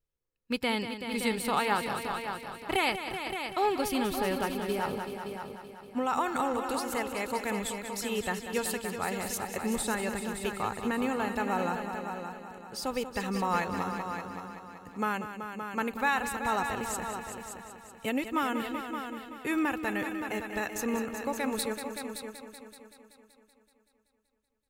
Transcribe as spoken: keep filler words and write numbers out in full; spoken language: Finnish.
Miten kysymys on ajateltu? Reetta, onko sinussa jotakin vielä? Mulla on ollut tosi selkeä kokemus siitä jossakin vaiheessa, että musta on jotakin vikaa. Mä en jollain tavalla sovi tähän maailmaan. Mä oon, mä oon niin väärässä palapelissä. Ja nyt mä oon ymmärtänyt, että se mun kokemus jo...